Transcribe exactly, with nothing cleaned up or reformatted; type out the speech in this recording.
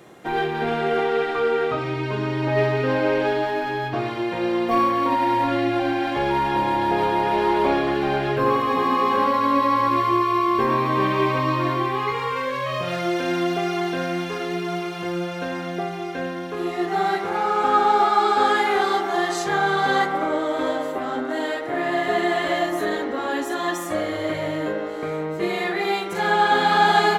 Fearing death